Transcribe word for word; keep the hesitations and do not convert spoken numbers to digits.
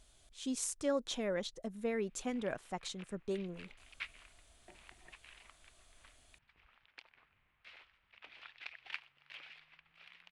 She still cherished a very tender affection for Bingley.